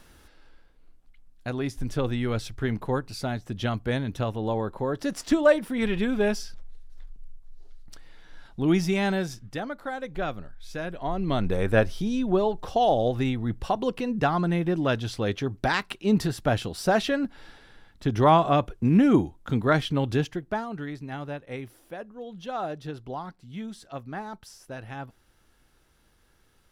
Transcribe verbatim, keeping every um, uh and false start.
At least until the U S Supreme Court decides to jump in and tell the lower courts, it's too late for you to do this. Louisiana's Democratic governor said on Monday that he will call the Republican-dominated legislature back into special session to draw up new congressional district boundaries now that a federal judge has blocked use of maps that have